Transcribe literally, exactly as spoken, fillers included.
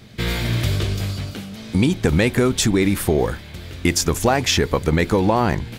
Meet the Mako two eighty-four. It's the flagship of the Mako line